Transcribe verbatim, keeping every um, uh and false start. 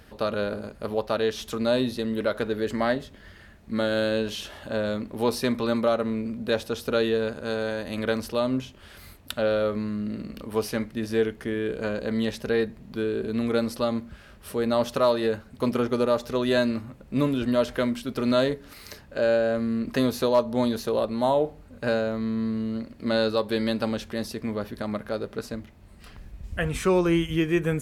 voltar a, a voltar a estes torneios e a melhorar cada vez mais, mas uh, vou sempre lembrar-me desta estreia uh, em Grand Slams. Um, vou sempre dizer que uh, a minha estreia de, num Grand Slam foi na Austrália contra o jogador australiano num dos melhores campos do torneio. Um, tem o seu lado bom e o seu lado mau, um, mas obviamente é uma experiência que me vai ficar marcada para sempre. And surely you didn't